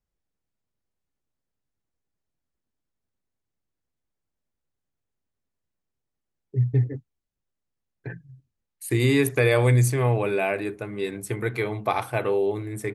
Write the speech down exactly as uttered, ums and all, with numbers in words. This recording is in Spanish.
Sí, estaría buenísimo volar. Yo también, siempre que veo un pájaro o un insecto